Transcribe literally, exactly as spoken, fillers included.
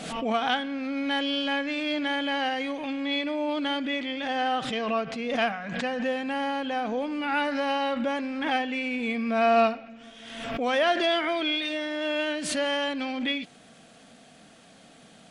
وأن الذين لا يؤمنون بالآخرة أعتدنا لهم عذابا أليما ويدعو الإنسان